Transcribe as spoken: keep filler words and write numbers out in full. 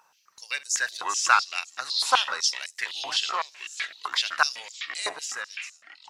קורא בספר סבא, אז הוא סבא יש אולי תיאור שלו. כשאתה רואה בסרט